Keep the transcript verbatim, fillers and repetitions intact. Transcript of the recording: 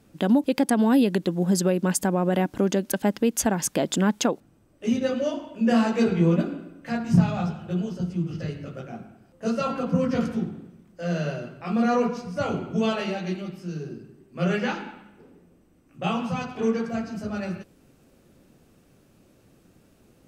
ደግሞ የከተማዋ የግድቡ ህዝባዊ ማስተባበሪያ ፕሮጀክት ጽፈት ቤት ስራ አስኪያጅ ናቸው። ይሄ ደግሞ እንደ ሀገር ቢሆንም ከአዲስ አበባ ደግሞ ሰፊው ድርሻ ይጠበቃል። ከዛው ከፕሮጀክቱ አመራሮች ዛው ጉባ ላይ ያገኙት መረጃ በአሁኑ ሰዓት ፕሮጀክታችን ሰማንያ